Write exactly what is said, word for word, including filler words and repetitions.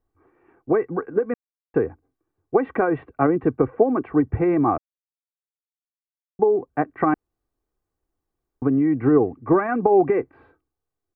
We, let me tell you, West Coast are into performance repair mode. At train of a new drill. Ground ball gets.